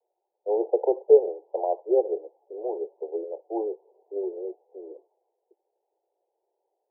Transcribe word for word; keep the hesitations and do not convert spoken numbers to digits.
Мы высоко ценим самоотверженность и мужество военнослужащих сил России.